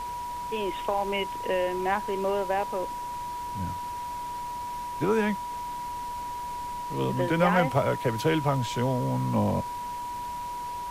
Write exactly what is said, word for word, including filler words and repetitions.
ensformigt, øh, mærkelig måde at være på. Ja. Det ved jeg ikke. Jeg ved, det men det er noget med kapitalpension og